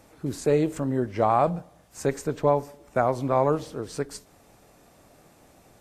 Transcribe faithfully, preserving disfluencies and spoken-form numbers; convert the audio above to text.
who save from your job six to twelve thousand dollars or six